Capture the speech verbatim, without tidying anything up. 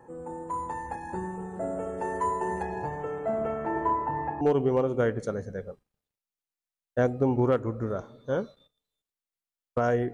মুরব্বী মানুষ গাড়িটি চালাইছে দেখেন, একদম বুড়া ঢুডুরা। হ্যাঁ, প্রায়